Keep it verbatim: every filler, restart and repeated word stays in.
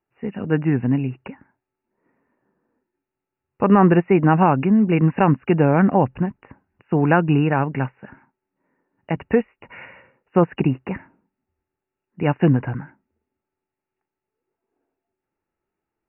sier og det duvende like. På den andre siden av hagen blir den franske døren åpnet, sola glir av glasset. Et pust, så skriket. De har funnet henne.